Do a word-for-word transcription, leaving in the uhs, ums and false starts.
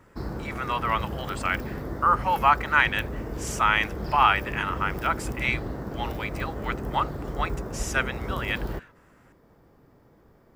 Even though they're on the older side, Urho Vakanainen signed by the Anaheim Ducks a one-way deal worth one point seven million dollars.